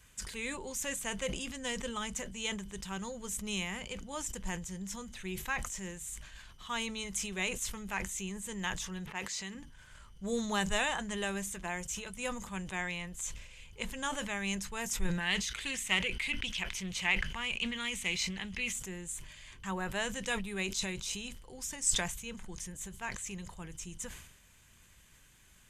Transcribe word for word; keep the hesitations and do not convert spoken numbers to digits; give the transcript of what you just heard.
Clue also said that even though the light at the end of the tunnel was near, it was dependent on three factors: high immunity rates from vaccines and natural infection, warm weather, and the lower severity of the Omicron variant. If another variant were to emerge, Clue said it could be kept in check by immunisation and boosters. However, the W H O chief also stressed the importance of vaccine equality to